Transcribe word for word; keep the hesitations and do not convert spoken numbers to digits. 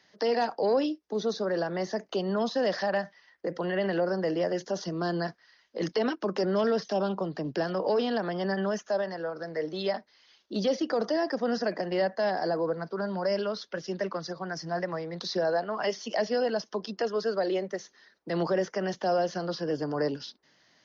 Ortega hoy puso sobre la mesa que no se dejara de poner en el orden del día de esta semana el tema porque no lo estaban contemplando. Hoy en la mañana no estaba en el orden del día. Y Jessica Ortega, que fue nuestra candidata a la gobernatura en Morelos, presidenta del Consejo Nacional de Movimiento Ciudadano, ha sido de las poquitas voces valientes de mujeres que han estado alzándose desde Morelos.